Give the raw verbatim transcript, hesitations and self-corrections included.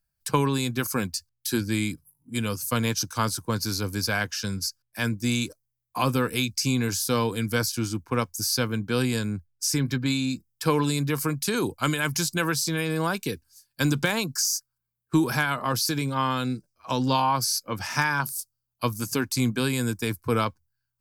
totally indifferent to the, you know, financial consequences of his actions. And the other eighteen or so investors who put up the seven billion dollars seem to be totally indifferent too. I mean, I've just never seen anything like it. And the banks who ha- are sitting on a loss of half of the thirteen billion dollars that they've put up